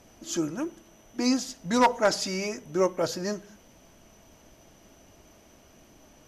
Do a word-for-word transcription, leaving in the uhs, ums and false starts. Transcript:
sürünüm. Biz bürokrasiyi, bürokrasinin